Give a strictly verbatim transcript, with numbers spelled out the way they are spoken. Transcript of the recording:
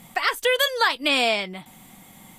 faster than lightning!